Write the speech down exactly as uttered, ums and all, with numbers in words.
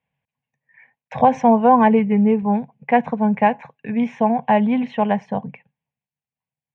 trois cent vingt allée des Névons, quatre-vingt-quatre, huit cents à L'Isle-sur-la-Sorgue